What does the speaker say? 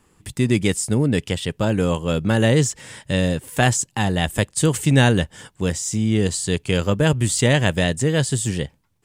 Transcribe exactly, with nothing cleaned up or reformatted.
Les députés de Gatineau ne cachaient pas leur malaise euh, face à la facture finale. Voici ce que Robert Bussière avait à dire à ce sujet.